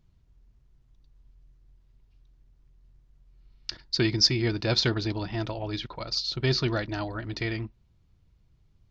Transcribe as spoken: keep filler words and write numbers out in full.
So you can see here the dev server is able to handle all these requests. So basically right now we're imitating